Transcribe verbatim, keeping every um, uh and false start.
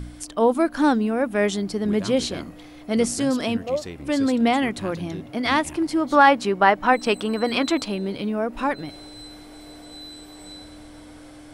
Overcome your aversion to the magician and assume a friendly manner toward him and ask him to oblige you by partaking of an entertainment in your apartment.